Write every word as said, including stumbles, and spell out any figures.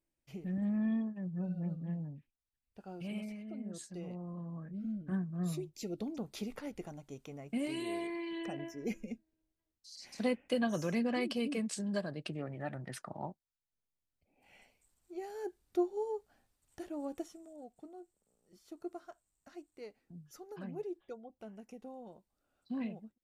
うーん、うんうんうん。だからその生徒にええ、すよって、ごい。うん、うんうん。スイッチをどんどん切り替えていかなきゃいけないっていう感じ。ええ、それってなんかどれぐらい経うんうん。験積んだらできるようになるんですか？いやー、どうだろう、私もこの職場は入って、うん。そんなのはい。無理って思ったんだけど、はい。もう